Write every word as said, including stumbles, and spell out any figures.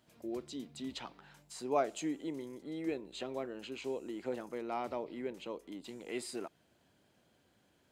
国际机场。此外，据一名医院相关人士说，李克强被拉到医院的时候已经 S 了。